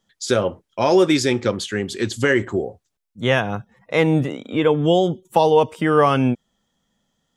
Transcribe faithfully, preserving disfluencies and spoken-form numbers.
So all of these income streams, it's very cool. Yeah. And, you know, we'll follow up here on